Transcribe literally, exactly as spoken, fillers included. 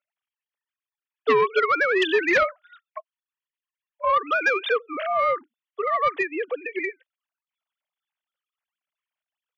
तो घर वाले ने ले लिया और मैंने उसे अपना प्रॉपर्टी दिया बनने के लिए।